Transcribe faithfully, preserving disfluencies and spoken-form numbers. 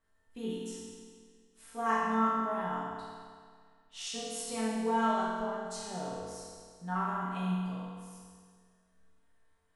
Feet, flat not round, should stand well up on toes, not on ankles.